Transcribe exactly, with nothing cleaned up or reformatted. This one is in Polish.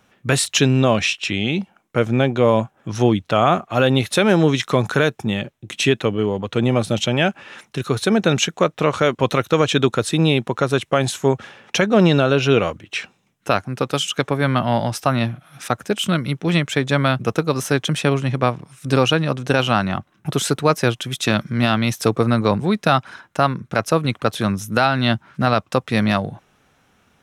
bezczynności pewnego wójta, ale nie chcemy mówić konkretnie, gdzie to było, bo to nie ma znaczenia, tylko chcemy ten przykład trochę potraktować edukacyjnie i pokazać Państwu, czego nie należy robić. Tak, no to troszeczkę powiemy o, o stanie faktycznym i później przejdziemy do tego w zasadzie, czym się różni chyba wdrożenie od wdrażania. Otóż sytuacja rzeczywiście miała miejsce u pewnego wójta. Tam pracownik, pracując zdalnie, na laptopie miał